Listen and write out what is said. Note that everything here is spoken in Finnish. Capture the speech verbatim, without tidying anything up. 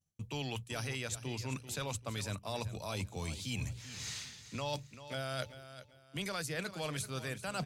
tullut ja heijastuu sun selostamisen alkuaikoihin. No, äh, minkälaisia ennakkovalmisteluja teet tänä